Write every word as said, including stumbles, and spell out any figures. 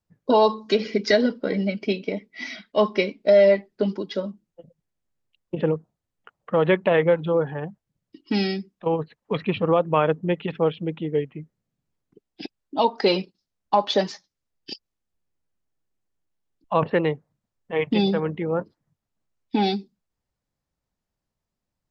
Okay चलो कोई नहीं, ठीक है। ओके, अ, तुम पूछो। चलो, प्रोजेक्ट टाइगर जो है, हम्म। तो उस, उसकी शुरुआत भारत में किस वर्ष में की गई थी? Okay, options. Option A hmm. Nineteen seventy one, hmm.